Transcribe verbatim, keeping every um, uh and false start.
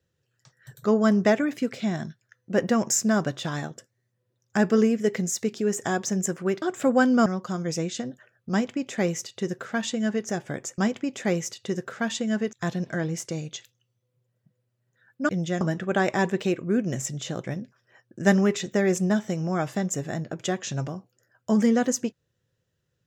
Go one better if you can, but don't snub a child. I believe the conspicuous absence of wit, not for one moment conversation, might be traced to the crushing of its efforts, might be traced to the crushing of it at an early stage. Not in general would I advocate rudeness in children, than which there is nothing more offensive and objectionable. Only let us be